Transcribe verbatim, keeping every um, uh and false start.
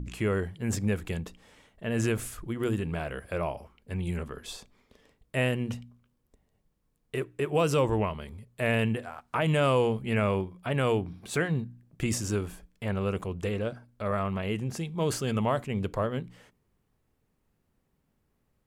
insecure, insignificant, and as if we really didn't matter at all in the universe. And it it was overwhelming. And I know, you know, I know certain pieces of analytical data around my agency, mostly in the marketing department.